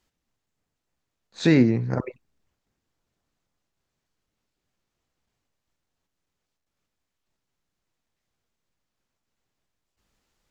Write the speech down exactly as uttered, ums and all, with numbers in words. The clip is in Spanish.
Sí, a mí,